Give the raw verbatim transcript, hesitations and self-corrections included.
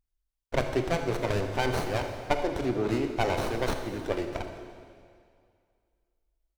practicat des de la infància, va contribuir a la seva espiritualitat.